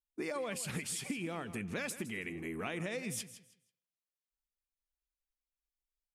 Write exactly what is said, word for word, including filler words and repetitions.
The O S I C aren't investigating me, right, Hayes?